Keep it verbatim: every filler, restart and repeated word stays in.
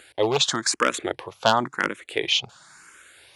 I wish to express my profound gratification